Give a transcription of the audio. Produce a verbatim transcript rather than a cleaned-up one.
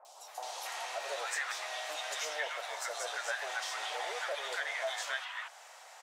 Андрей, пусть тяжело, как вы сказали, закончить игровую карьеру,